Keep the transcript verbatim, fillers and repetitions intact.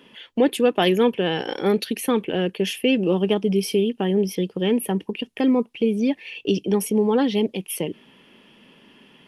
Moi, tu vois, par exemple, euh, un truc simple euh, que je fais, bah, regarder des séries, par exemple des séries coréennes, ça me procure tellement de plaisir. Et dans ces moments-là, j'aime être seule.